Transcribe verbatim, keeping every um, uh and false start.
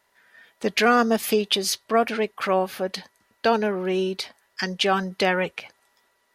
The drama features Broderick Crawford, Donna Reed and John Derek.